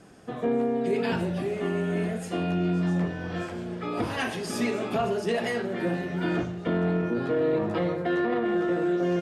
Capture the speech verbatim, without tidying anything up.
Hey, advocates, why don't you see the positive in the game?